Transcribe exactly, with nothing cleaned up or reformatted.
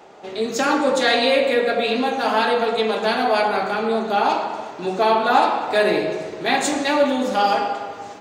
इंसान को चाहिए कि कभी हिम्मत न हारे बल्कि मर्दाना वार नाकामियों का मुकाबला करे। Man should never lose heart